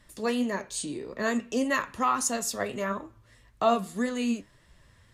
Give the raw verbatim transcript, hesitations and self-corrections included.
explain that to you. And I'm in that process right now of really